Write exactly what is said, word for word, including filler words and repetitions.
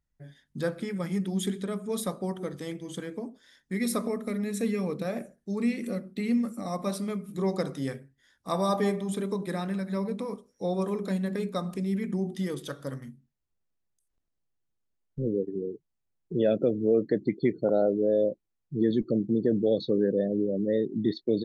जबकि वहीं दूसरी तरफ वो सपोर्ट करते हैं एक दूसरे को, क्योंकि सपोर्ट करने से ये होता है पूरी टीम आपस में ग्रो करती है। अब आप एक दूसरे को गिराने लग जाओगे तो ओवरऑल कहीं ना कहीं कंपनी भी डूबती है उस चक्कर में। वही वही। यहाँ का वर्क एथिक ही खराब है। ये जो कंपनी के बॉस वगैरह हैं वो हमें डिस्पोज